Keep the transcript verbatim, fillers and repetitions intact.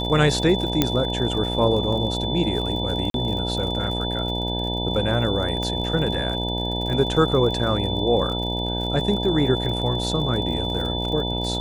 When I state that these lectures were followed almost immediately by the Union of South Africa, the banana riots in Trinidad, and the Turco-Italian War, I think the reader can form some idea of their importance.